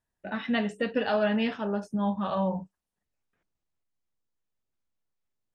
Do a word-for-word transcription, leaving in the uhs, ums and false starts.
فاحنا الستيب الاولانيه خلصناها اه.